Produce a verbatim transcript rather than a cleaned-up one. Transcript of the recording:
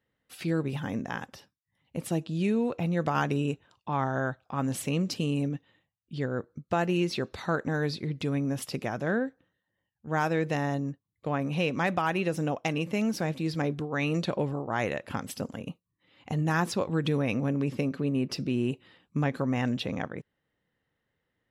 fear behind that. It's like you and your body are on the same team, your buddies, your partners, you're doing this together rather than going, hey, my body doesn't know anything, so I have to use my brain to override it constantly. And that's what we're doing when we think we need to be micromanaging everything.